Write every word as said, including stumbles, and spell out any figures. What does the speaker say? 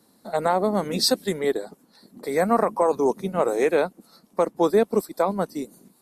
Anàvem a missa primera, que ja no recordo a quina hora era, per poder aprofitar el matí.